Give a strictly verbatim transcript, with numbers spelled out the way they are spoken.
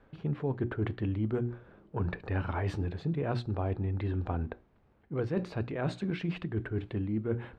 vor Getötete Liebe und Der Reisende. Das sind die ersten beiden in diesem Band. Übersetzt hat die erste Geschichte, Getötete Liebe,